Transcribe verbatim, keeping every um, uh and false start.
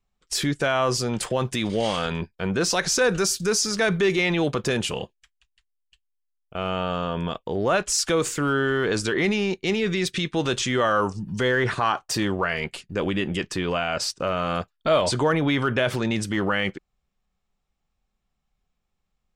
two thousand twenty-one, and this, like I said, this this has got big annual potential. Um, let's go through. Is there any any of these people that you are very hot to rank that we didn't get to last? Uh, oh, Sigourney Weaver definitely needs to be ranked.